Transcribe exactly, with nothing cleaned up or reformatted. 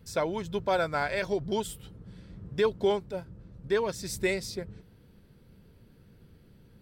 Saúde do Paraná é robusto, deu conta, deu assistência.